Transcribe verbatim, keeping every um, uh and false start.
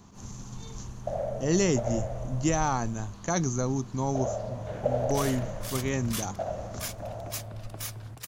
Леди Диана, как зовут новых бойфренда?